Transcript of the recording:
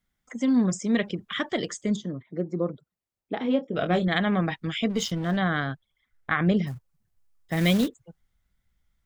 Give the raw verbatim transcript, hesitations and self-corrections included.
كتير من الممثلين مركب حتى الاكستنشن والحاجات دي برضو، لا هي بتبقى باينه، انا ما بح- ما احبش ان انا اعملها. فاهماني؟